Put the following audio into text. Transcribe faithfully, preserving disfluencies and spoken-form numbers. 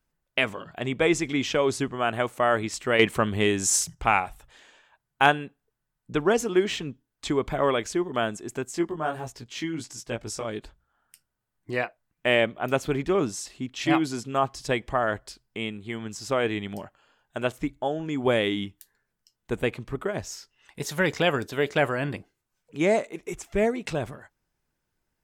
ever. And he basically shows Superman how far he strayed from his path. And the resolution to a power like Superman's is that Superman has to choose to step aside. Yeah. Um, and that's what he does. He chooses yeah. not to take part in human society anymore. And that's the only way that they can progress. It's very clever. It's a very clever ending. Yeah, it, it's very clever.